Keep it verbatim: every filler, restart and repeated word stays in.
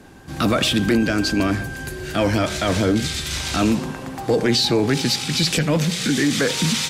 I've actually been down to my our our home, and what we saw, we just we just cannot believe it.